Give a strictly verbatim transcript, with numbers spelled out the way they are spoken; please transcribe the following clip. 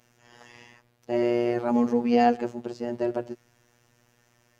Eh, Ramón Rubial, que fue presidente del Partido